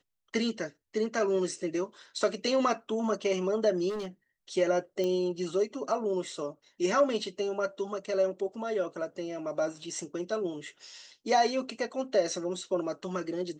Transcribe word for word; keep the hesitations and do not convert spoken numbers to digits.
trinta, trinta alunos, entendeu? Só que tem uma turma que é irmã da minha, que ela tem dezoito alunos só. E realmente tem uma turma que ela é um pouco maior, que ela tem uma base de cinquenta alunos. E aí o que que acontece? Vamos supor, uma turma grande